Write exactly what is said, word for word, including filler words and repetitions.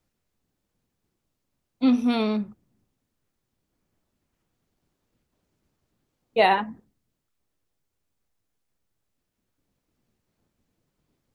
Hmm. Yeah.